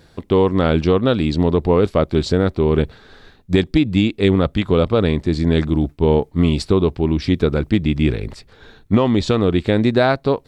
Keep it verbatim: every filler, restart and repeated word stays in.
torna al giornalismo dopo aver fatto il senatore del P D e una piccola parentesi nel gruppo misto dopo l'uscita dal P D di Renzi. Non mi sono ricandidato,